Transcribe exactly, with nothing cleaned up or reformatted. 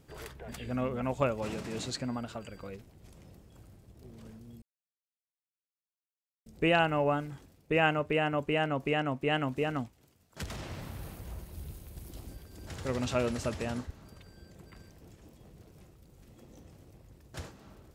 Que no, que no juego yo, tío. Eso es que no maneja el recoil. Piano, one. Piano, piano, piano, piano, piano, piano. Creo que no sabe dónde está el piano.